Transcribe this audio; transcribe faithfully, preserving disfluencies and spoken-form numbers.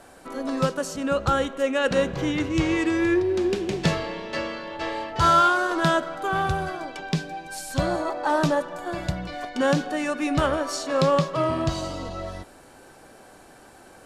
私の相手ができるあなた、そうあなたなんて呼びましょう。